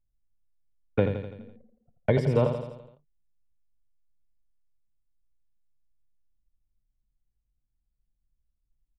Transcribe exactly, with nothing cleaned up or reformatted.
네, 알겠습니다.